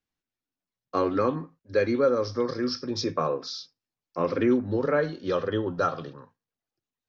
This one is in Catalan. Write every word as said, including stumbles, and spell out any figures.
El nom deriva dels dos rius principals, el riu Murray i el riu Darling.